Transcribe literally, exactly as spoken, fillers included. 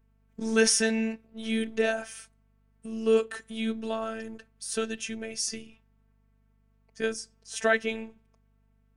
Listen, you deaf. Look, you blind, so that you may see. It's striking